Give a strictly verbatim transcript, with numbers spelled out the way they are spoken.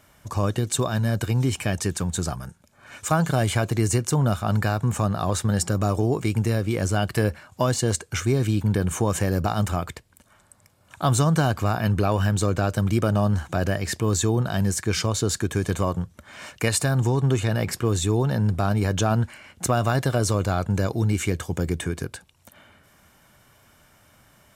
heute zu einer Dringlichkeitssitzung zusammen. Frankreich hatte die Sitzung nach Angaben von Außenminister Barrot wegen der, wie er sagte, äußerst schwerwiegenden Vorfälle beantragt. Am Sonntag war ein Blauhelm-Soldat im Libanon bei der Explosion eines Geschosses getötet worden. Gestern wurden durch eine Explosion in Bani Hajan zwei weitere Soldaten der UNIFIL-Truppe getötet.